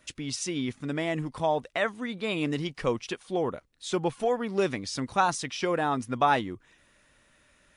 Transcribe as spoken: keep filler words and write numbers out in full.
B C from the man who called every game that he coached at Florida. So before reliving some classic showdowns in the Bayou,